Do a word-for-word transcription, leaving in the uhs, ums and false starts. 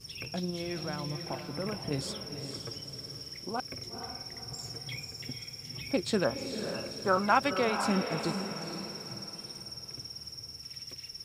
a new realm of possibilities. Like, picture this. You're navigating a